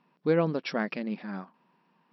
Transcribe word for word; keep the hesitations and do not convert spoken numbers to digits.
We're on the track anyhow.